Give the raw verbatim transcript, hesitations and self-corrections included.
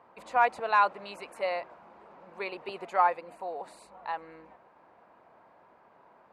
We've tried to allow the music to really be the driving force. Um,